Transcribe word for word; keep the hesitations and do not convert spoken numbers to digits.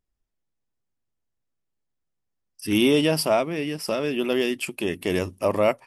Sí, ella sabe, ella sabe. Yo le había dicho que quería ahorrar.